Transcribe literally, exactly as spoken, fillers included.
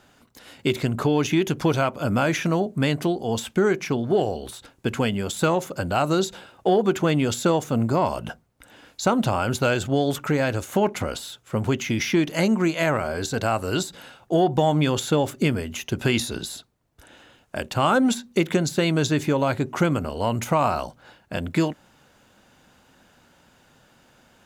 It can cause you to put up emotional, mental or spiritual walls between yourself and others or between yourself and God. Sometimes those walls create a fortress from which you shoot angry arrows at others or bomb your self-image to pieces. At times, it can seem as if you're like a criminal on trial and guilt